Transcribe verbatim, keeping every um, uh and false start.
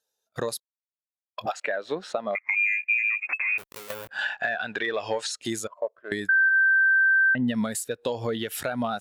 Аскезу, саме Андрій Лаговський захоплює святого Єфрема